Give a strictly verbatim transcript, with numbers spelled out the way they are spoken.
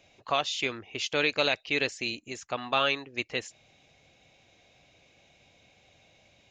costume historical accuracy is combined with a